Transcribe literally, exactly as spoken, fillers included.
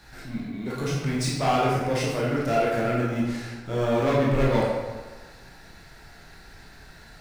il percorso principale che posso far notare è il canale di uh, Robby Bragò.